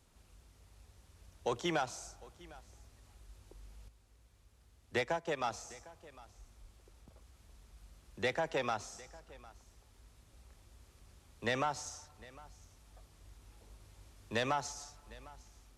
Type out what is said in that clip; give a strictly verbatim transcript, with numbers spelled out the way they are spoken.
起きます。出かけます。出かけます。寝ます。寝ます。